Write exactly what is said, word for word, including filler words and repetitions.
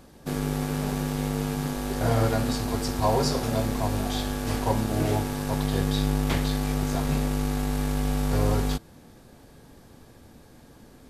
Äh, dann ist eine kurze Pause und dann kommt eine Combo Octet mit Gesang. Äh,